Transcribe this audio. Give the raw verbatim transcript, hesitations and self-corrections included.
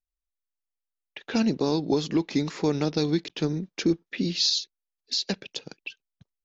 The cannibal was looking for another victim to appease his appetite.